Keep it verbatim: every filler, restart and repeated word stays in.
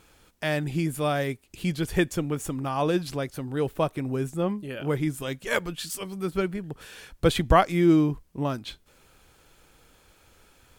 And he's like, he just hits him with some knowledge, like some real fucking wisdom. Yeah. Where he's like, yeah, but she slept with this many people. But she brought you lunch.